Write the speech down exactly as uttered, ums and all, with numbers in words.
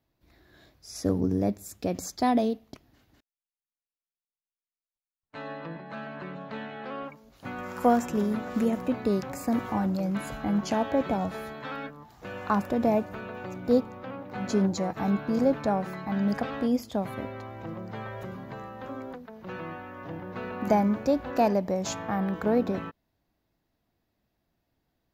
So let's get started. Firstly, we have to take some onions and chop it off. After that, take ginger and peel it off and make a paste of it. Then take calabash and grate it.